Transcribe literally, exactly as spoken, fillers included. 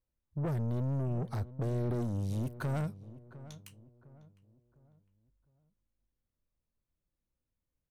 wà nínú àpẹẹrẹ ìyíká.